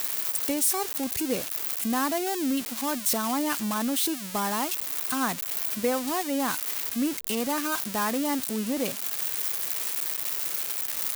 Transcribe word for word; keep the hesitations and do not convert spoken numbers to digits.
ᱛᱮᱥᱟᱨ ᱯᱩᱛᱷᱤ ᱨᱮ ᱱᱟᱨᱟᱭᱚᱱ ᱢᱤᱫᱦᱚᱲ ᱡᱟᱣᱟᱭᱟᱜ ᱢᱟᱱᱚᱥᱤᱠ ᱵᱟᱰᱟᱭ ᱟᱨ ᱵᱮᱣᱦᱟᱨ ᱨᱮᱭᱟᱜ ᱢᱤᱫ ᱮᱨᱟ ᱟᱜ ᱫᱟᱲᱮᱭᱟᱱ ᱩᱭᱦᱟᱹᱨᱮ